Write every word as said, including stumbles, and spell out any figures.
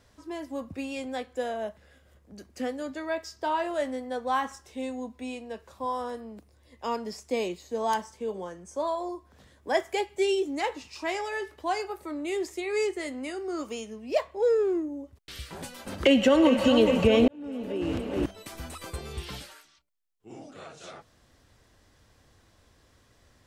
Would be in like the Nintendo Direct style, and then the last two will be in the con on the stage. The last two ones. So let's get these next trailers played with for new series and new movies. Yahoo! A Jungle King is getting a movie.